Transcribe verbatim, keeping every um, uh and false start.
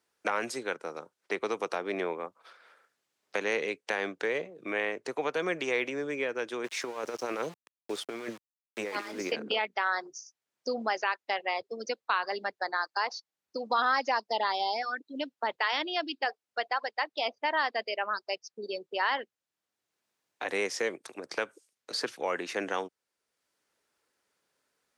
Dance ही करता था, तेरे को तो पता भी नहीं होगा। पहले एक टाइम पे मैं, तेरे को पता है मैं डीआईडी में भी गया था, जो एक शो आता था ना उसमें मैं डीआईडी में भी गया था। इंडिया डांस, तू मजाक कर रहा है, तू मुझे पागल मत बना आकाश। तू वहां जाकर आया है और तूने बताया नहीं अभी तक। बता बता कैसा रहा था तेरा वहां का एक्सपीरियंस यार। अरे ऐसे मतलब सिर्फ ऑडिशन राउंड